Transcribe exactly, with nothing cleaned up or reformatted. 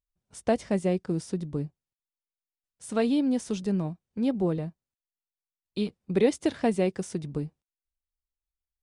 Стать хозяйкою судьбы. Своей мне суждено, не боля. И Брёстер хозяйка судьбы.